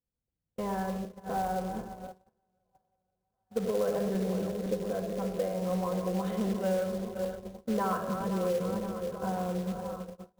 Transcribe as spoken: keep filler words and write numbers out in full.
and um, the bullet underneath just said something along the lines of not doing um,